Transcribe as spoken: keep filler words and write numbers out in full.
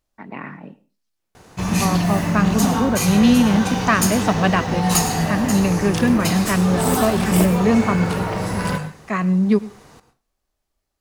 ได้พอพอฟังคุณหมอพูดแบบนี้นี่เนี่ยคิดตามได้สองระดับเลยนะทั้งอันหนึ่งคือเคลื่อนไหวทางการเมืองแล้วก็อีกอันหนึ่งเรื่องความการอยู่